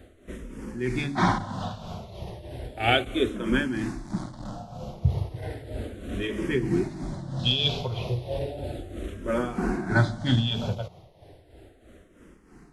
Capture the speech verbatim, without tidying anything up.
लेकिन आज के समय में देखते हुए ये प्रश्न बड़ा ग्रस्त के लिए खतरा